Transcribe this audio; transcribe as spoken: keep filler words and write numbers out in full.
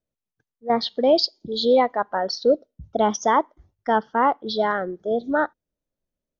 Després gira cap al sud, traçat que fa ja en terme